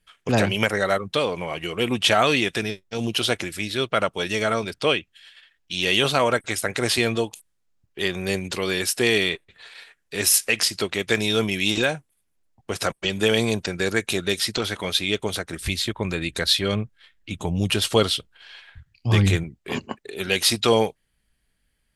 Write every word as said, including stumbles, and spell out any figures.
porque a Claro, mí me regalaron todo, no, yo lo he luchado y he tenido muchos sacrificios para poder llegar a donde estoy. Y ellos ahora que están creciendo en- dentro de este es éxito que he tenido en mi vida, pues también deben entender de que el éxito se consigue con sacrificio, con dedicación y con mucho esfuerzo, de obvio. que el, el éxito